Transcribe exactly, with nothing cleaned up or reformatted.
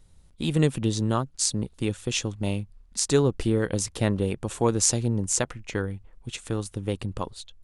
Even if it does not submit, the official may still appear as a candidate before the second and separate jury which fills the vacant post.